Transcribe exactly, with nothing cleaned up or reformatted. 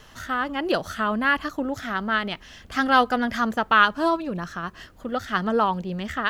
คะงั้นเดี๋ยวคราวหน้าถ้าคุณลูกค้ามาเนี่ยทางเรากำลังทำสปาเพิ่มอยู่นะคะคุณลูกค้ามาลองดีไหมคะ